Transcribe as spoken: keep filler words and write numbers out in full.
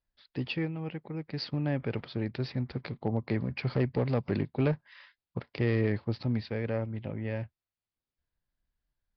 De hecho, yo no me recuerdo que es una, pero pues ahorita siento que como que hay mucho hype por la película, porque justo mi suegra, mi novia